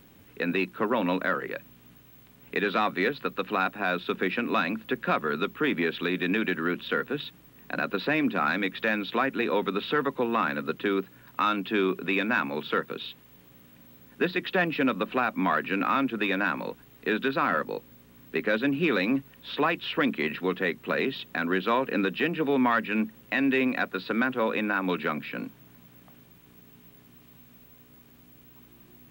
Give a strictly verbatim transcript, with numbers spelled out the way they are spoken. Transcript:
in the coronal area. It is obvious that the flap has sufficient length to cover the previously denuded root surface and at the same time extend slightly over the cervical line of the tooth onto the enamel surface. This extension of the flap margin onto the enamel is desirable because in healing, slight shrinkage will take place and result in the gingival margin ending at the cemento-enamel junction.